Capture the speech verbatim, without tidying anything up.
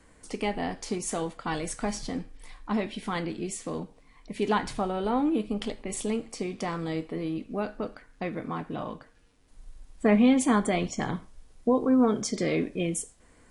together to solve Kylie's question. I hope you find it useful. If you'd like to follow along, you can click this link to download the workbook over at my blog. So here's our data. What we want to do is